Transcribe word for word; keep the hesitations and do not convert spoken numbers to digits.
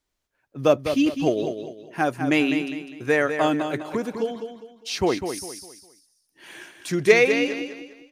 The people have made their unequivocal choice. Today,